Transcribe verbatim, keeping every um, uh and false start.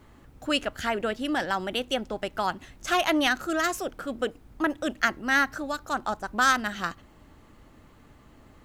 คุยกับใครโดยที่เหมือนเราไม่ได้เตรียมตัวไปก่อนใช่อันเนี้ยคือล่าสุดคือมันอึดอัดมากคือว่าก่อนออกจากบ้านนะคะ